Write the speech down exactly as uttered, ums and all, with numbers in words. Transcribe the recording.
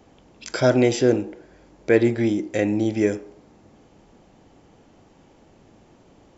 Carnation Pedigree and Nivea